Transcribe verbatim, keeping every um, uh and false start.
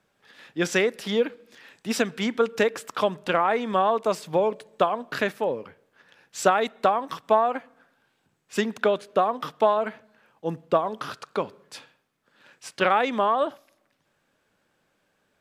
Ihr seht hier, diesem Bibeltext kommt dreimal das Wort Danke vor. Seid dankbar, singt Gott dankbar und dankt Gott. Das dreimal